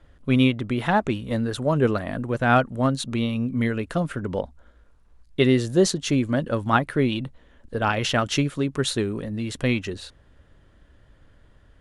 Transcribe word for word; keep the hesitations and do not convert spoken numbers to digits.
We need to be happy in this wonderland without once being merely comfortable. It is this achievement of my creed that I shall chiefly pursue in these pages.